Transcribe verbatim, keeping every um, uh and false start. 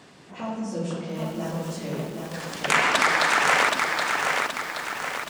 Health and Social Care Level two.